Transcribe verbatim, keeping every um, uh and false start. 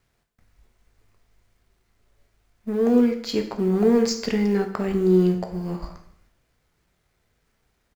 мультик монстры на каникулах